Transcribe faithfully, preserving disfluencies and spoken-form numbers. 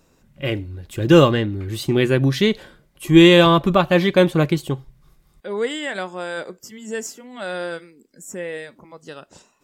Eh, tu adores même, Justine Brézaboucher. Tu es un peu partagée quand même sur la question. Oui, alors euh, optimisation, euh, c'est comment dire.